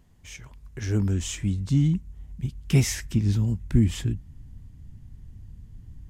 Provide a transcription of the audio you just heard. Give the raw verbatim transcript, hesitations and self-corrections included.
Je, je me suis dit, mais qu'est-ce qu'ils ont pu se